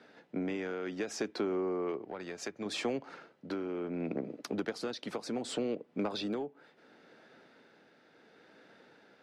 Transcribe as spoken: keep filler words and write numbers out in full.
mais il euh, y a cette euh, voilà, il y a cette notion de, de personnages qui forcément sont marginaux.